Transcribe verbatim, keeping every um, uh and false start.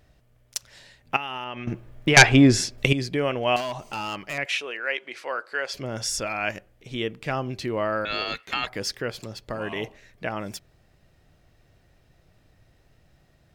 Um, yeah, he's he's doing well. Um, actually, right before Christmas, uh, he had come to our uh, caucus Christmas party wow. down in